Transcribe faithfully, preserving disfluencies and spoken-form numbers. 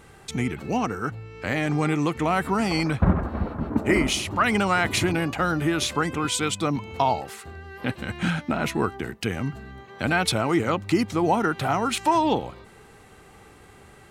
needed water, and when it looked like rain, he sprang into action and turned his sprinkler system off. Nice work there, Tim. And that's how he helped keep the water towers full.